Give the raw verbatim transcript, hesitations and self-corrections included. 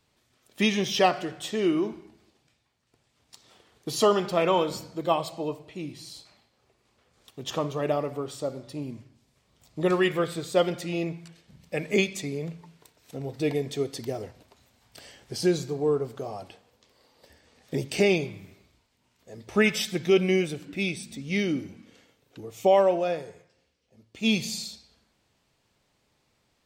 Ephesians chapter two, the sermon title is The Gospel of Peace, which comes right out of verse seventeen. I'm going to read verses seventeen and eighteen, and we'll dig into it together. This is the word of God. And he came and preached the good news of peace to you who are far away, and peace